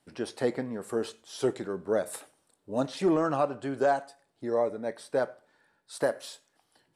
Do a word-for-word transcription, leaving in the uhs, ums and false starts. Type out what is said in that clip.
You've just taken your first circular breath. Once you learn how to do that, here are the next step, steps